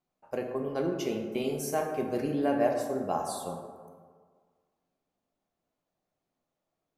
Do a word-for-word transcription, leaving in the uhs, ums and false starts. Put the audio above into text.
con una luce intensa che brilla verso il basso.